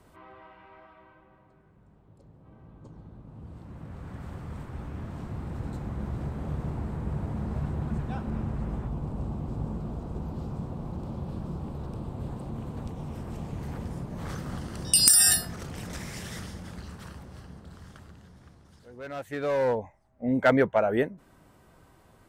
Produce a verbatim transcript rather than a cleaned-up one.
Bueno, ha sido un cambio para bien.